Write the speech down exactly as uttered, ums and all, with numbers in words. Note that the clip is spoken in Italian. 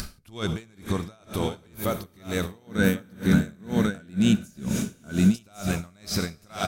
Tu hai ben ricordato il fatto che l'errore, che l'errore all'inizio, all'inizio sta nel non essere entrato